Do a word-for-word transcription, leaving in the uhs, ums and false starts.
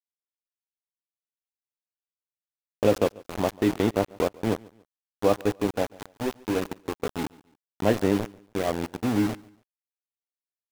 Olha só, matei bem, tá? Assim, ó. Vou acrescentar duas colheres de sopa de maisena, que é a amiga do milho.